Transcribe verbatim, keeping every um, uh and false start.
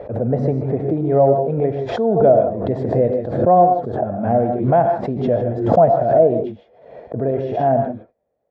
of the missing fifteen-year-old English schoolgirl who disappeared to France with her married maths teacher who is twice her age. The British and